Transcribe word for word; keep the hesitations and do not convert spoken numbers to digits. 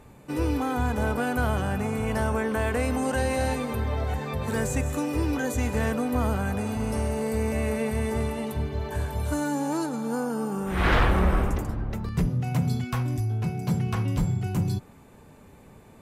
மாணவனானேன் அவள் நடைமுறையை ரசிக்கும் ரசிகனுமானே.